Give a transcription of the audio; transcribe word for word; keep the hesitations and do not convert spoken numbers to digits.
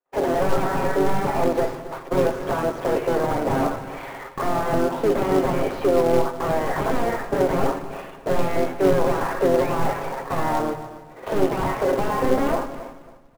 and just really stormed straight through the window. Um, he then went to another window and threw a rock through that, um, came back to the back window,